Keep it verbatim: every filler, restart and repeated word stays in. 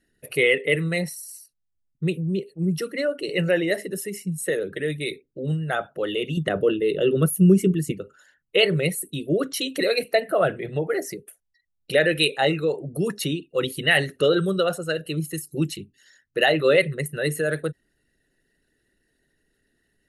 Es que Hermes, mi- mi- mi- yo creo que en realidad, si te soy sincero, creo que una polerita, ponle algo más muy simplecito. Hermes y Gucci creo que están como al mismo precio. Claro que algo Gucci original, todo el mundo vas a saber que vistes Gucci, pero algo Hermes, nadie se da cuenta.